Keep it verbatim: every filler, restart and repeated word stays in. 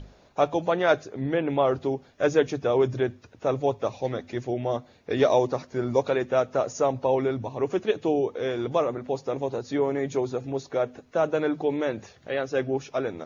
akkumpanjat minn martu eżerċitaw id-dritt tal-vot tagħhom hekk kif huma jaqgħu taħt il-lokalità ta' San Pawl il-Baħru. Fi triqtu l-barra mill-post tal-votazzjoni Joseph Muscat ta' dan il-kumment ejja nsegwux għalinna.